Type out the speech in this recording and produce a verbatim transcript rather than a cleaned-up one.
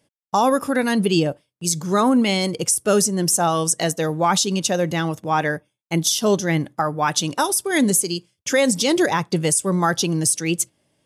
all recorded on video. These grown men exposing themselves as they're washing each other down with water, and children are watching. Elsewhere in the city, transgender activists were marching in the streets.